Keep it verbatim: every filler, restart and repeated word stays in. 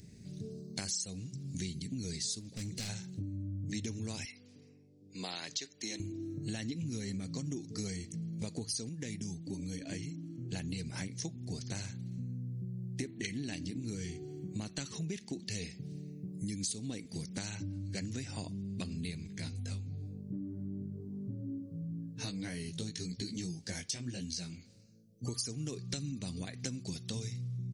Ta sống vì những người xung quanh ta, vì đồng loại, mà trước tiên là những người mà có nụ cười và cuộc sống đầy đủ của người ấy là niềm hạnh phúc của ta. Tiếp đến là những người mà ta không biết cụ thể, nhưng số mệnh của ta gắn với họ bằng niềm cảm thông. Hàng ngày tôi thường tự nhủ cả trăm lần rằng cuộc sống nội tâm và ngoại tâm của tôi